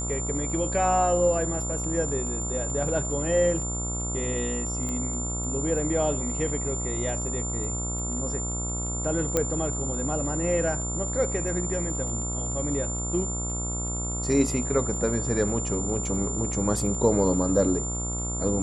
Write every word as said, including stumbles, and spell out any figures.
que, que me he equivocado, hay más facilidad de, de, de, de hablar con él, que si lo hubiera enviado algo a mi jefe, creo que ya sería que, no sé, tal vez lo puede tomar como de mala manera. No creo que definitivamente a un, a un familiar. ¿Tú? Sí, sí, creo que también sería mucho, mucho, mucho más incómodo mandarle algún